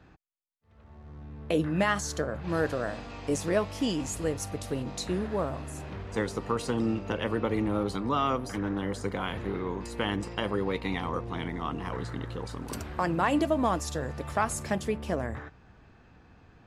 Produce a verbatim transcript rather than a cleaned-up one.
A master murderer. Israel Keyes lives between two worlds. There's the person that everybody knows and loves, and then there's the guy who spends every waking hour planning on how he's going to kill someone. On Mind of a Monster, the cross-country killer.